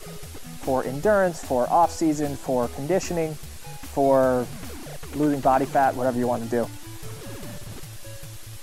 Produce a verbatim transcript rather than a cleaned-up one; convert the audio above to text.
for endurance, for off-season, for conditioning, for losing body fat, whatever you want to do.